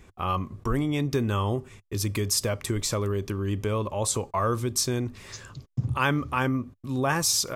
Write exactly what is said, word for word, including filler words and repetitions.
Um, bringing in Danault is a good step to accelerate the rebuild. Also, Arvidsson. I'm I'm less